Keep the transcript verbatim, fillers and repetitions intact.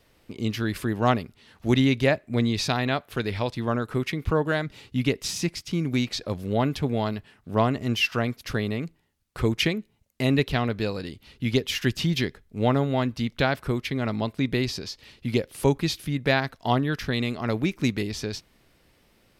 injury-free running. What do you get when you sign up for the Healthy Runner Coaching Program? You get sixteen weeks of one-to-one run and strength training, coaching, and accountability. You get strategic one-on-one deep dive coaching on a monthly basis. You get focused feedback on your training on a weekly basis.